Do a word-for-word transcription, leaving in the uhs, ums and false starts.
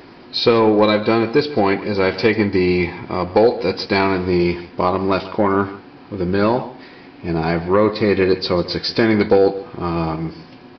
So what I've done at this point is I've taken the uh, bolt that's down in the bottom left corner of the mill, and I've rotated it so it's extending the bolt um,